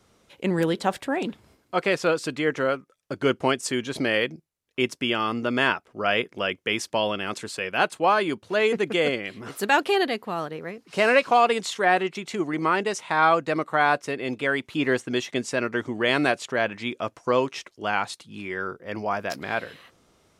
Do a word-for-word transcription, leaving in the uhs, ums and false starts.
in really tough terrain. Okay, so so Deirdre, a good point Sue just made. It's beyond the map, right? Like baseball announcers say, that's why you play the game. It's about candidate quality, right? Candidate quality and strategy, too. Remind us how Democrats and, and Gary Peters, the Michigan senator who ran that strategy, approached last year and why that mattered.